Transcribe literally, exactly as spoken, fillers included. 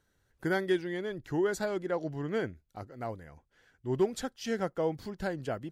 그 단계 중에는 교회 사역이라고 부르는, 아, 나오네요. 노동 착취에 가까운 풀타임 잡이